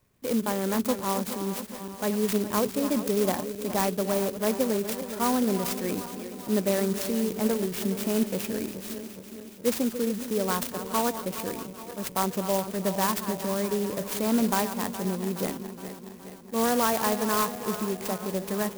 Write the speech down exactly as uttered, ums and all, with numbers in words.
environmental policies by using outdated data to guide the way it regulates the trawling industry in the Bering Sea and Aleutian chain fisheries. This includes the Alaska pollock fishery, responsible for the vast majority of salmon bycatch in the region. Lorelei Ivanoff is the executive director.